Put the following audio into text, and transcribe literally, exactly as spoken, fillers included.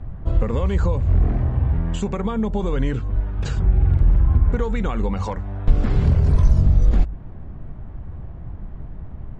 Perdón, hijo. Superman no pudo venir. Pero vino algo mejor.